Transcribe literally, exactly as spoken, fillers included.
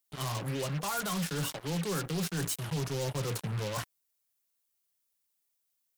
啊，我们班当时好多对儿都是前后桌或者同桌。